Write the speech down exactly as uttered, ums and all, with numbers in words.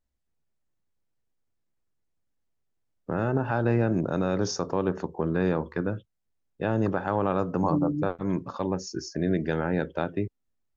فأنا حاليا أنا لسه طالب في الكلية وكده، يعني بحاول على قد ما أقدر مم. فاهم أخلص السنين الجامعية بتاعتي